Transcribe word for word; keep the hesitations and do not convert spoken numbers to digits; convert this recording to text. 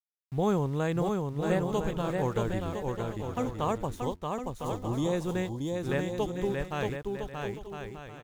মই অনলাইনত লেপটপ এটা অৰ্ডাৰ দিলোঁ আৰু তাৰ পাছত তাৰ পাছত বুঢ়ীয়া এজনে লেপটপটো লেপটপটো